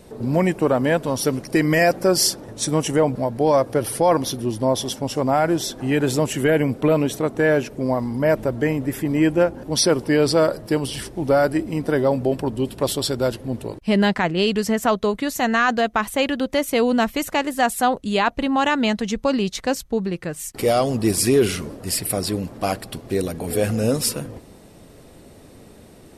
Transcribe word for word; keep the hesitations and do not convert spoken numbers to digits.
Monitoramento, nós temos que ter metas. Se não tiver uma boa performance dos nossos funcionários e eles não tiverem um plano estratégico, uma meta bem definida, com certeza temos dificuldade em entregar um bom produto para a sociedade como um todo. Renan Calheiros ressaltou que o Senado é parceiro do T C U na fiscalização e aprimoramento de políticas públicas. Que há um desejo de se fazer um pacto pela governança,